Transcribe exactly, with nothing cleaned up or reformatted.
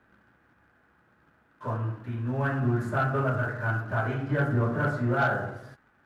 Continúa endulzando las alcantarillas de otras ciudades.